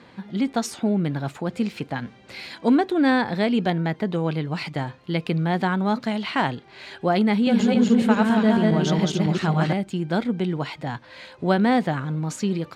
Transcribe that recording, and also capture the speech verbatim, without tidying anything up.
لتصحوا من غفوة الفتن. أمتنا غالبا ما تدعو للوحدة، لكن ماذا عن واقع الحال؟ وأين هي الجهود الفعالة لمواجهة محاولات ضرب الوحدة؟ وماذا عن مصير